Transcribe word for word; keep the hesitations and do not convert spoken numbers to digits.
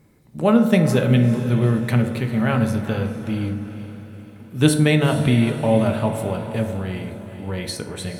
One of the things that I mean that we were kind of kicking around is that the the this may not be all that helpful at every race that we're seeing.